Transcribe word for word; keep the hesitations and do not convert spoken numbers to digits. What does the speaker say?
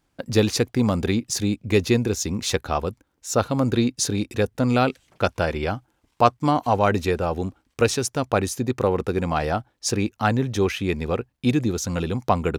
ജൽശക്തി മന്ത്രി ശ്രീ ഗജേന്ദ്ര സിംഗ് ശെഖാവത്ത്, സഹമന്ത്രി ശ്രീ രത്തൻലാൽ കത്താരിയ, പദ്മ അവാർഡ് ജേതാവും പ്രശസ്ത പരിസ്ഥിതി പ്രവർത്തകനുമായ ശ്രീ അനിൽ ജോഷി എന്നിവർ ഇരു ദിവസങ്ങളിലും പങ്കെടുക്കും.